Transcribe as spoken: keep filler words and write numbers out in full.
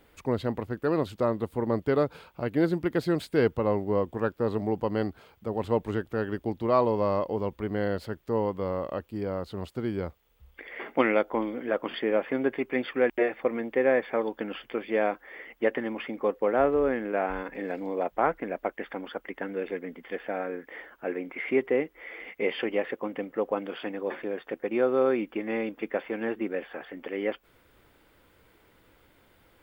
Us coneixem perfectament, els ciutadans de Formentera. Quines implicacions té per al correcte desenvolupament de qualsevol projecte agricultural o, de, o del primer sector d'aquí a Son Ostrilla? Bueno, la, la consideración de triple insularidad de Formentera es algo que nosotros ya, ya tenemos incorporado en la, en la nueva P A C, en la P A C que estamos aplicando desde el veintitrés al, al veintisiete. Eso ya se contempló cuando se negoció este periodo y tiene implicaciones diversas, entre ellas